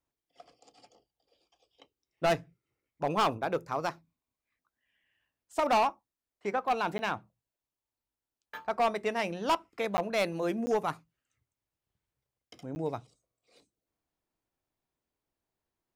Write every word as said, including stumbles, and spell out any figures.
Đây, bóng hỏng đã được tháo ra. Sau đó thì các con làm thế nào? Các con mới tiến hành lắp cái bóng đèn mới mua vào. Mới mua vào.